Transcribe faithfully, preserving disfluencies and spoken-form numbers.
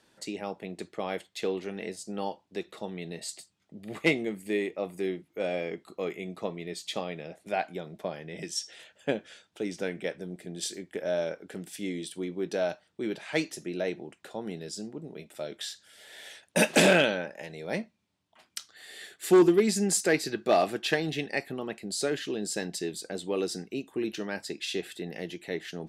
helping deprived children is not the communist wing of the of the uh, in communist China that Young Pioneers. Please don't get them con uh, confused. We would uh, we would hate to be labelled communism, wouldn't we, folks? Anyway. For the reasons stated above, a change in economic and social incentives, as well as an equally dramatic shift in educational